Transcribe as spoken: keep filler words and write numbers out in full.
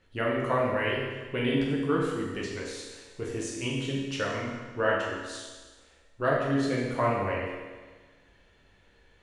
Young Conway went into the grocery business with his ancient chum, Rogers. Rogers and Conway